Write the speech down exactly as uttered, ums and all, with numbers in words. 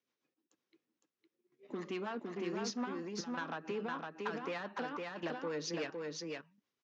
Cultivar el periodisme, la narrativa, narrativa, el teatre, el teatre, la poesia. La poesia.